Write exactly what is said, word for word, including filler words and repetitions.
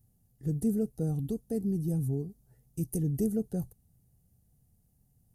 Le développeur d'OpenMediaVault était le développeur